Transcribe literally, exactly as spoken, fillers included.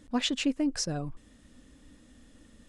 Why should she think so?